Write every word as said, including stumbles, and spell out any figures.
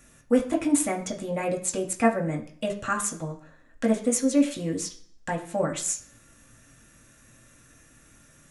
with the consent of the United States government, if possible, but if this was refused, by force.